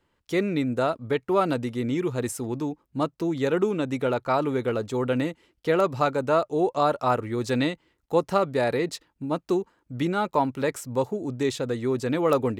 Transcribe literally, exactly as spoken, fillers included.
ಕೆನ್ ನಿಂದ ಬೆಟ್ವಾ ನದಿಗೆ ನೀರು ಹರಿಸುವುದು ಮತ್ತು ಎರಡೂ ನದಿಗಳ ಕಾಲುವೆಗಳ ಜೋಡಣೆ, ಕೆಳಭಾಗದ ಒಆರ್ ಆರ್ ಯೋಜನೆ, ಕೊಥಾ ಬ್ಯಾರೇಜ್ ಮತ್ತು ಬಿನಾ ಕಾಂಪ್ಲೆಕ್ಸ್ ಬಹು ಉದ್ದೇಶದ ಯೋಜನೆ ಒಳಗೊಂಡಿದೆ.